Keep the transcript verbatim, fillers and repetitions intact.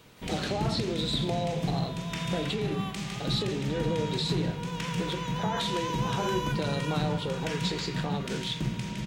Uh, Colossae was a small uh, Phrygian uh, city near Laodicea. It was approximately one hundred uh, miles or one hundred sixty kilometers